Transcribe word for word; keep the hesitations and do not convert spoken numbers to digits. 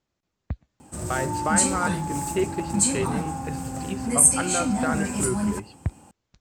Bei zweimaligem täglichen Training ist dies auch anders gar nicht möglich.